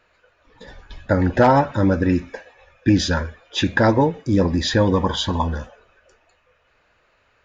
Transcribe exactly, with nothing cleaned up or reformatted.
Cantà a Madrid, Pisa, Chicago i el Liceu de Barcelona.